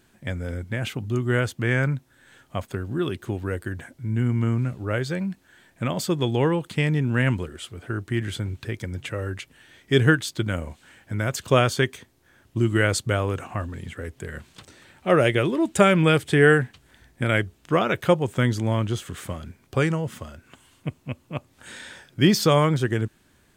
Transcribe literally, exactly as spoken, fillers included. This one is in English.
and the Nashville Bluegrass Band off their really cool record, New Moon Rising, and also the Laurel Canyon Ramblers with Herb Peterson taking the charge, It Hurts to Know. And that's classic bluegrass ballad harmonies right there. All right, I got a little time left here, and I brought a couple things along just for fun, plain old fun. These songs are going to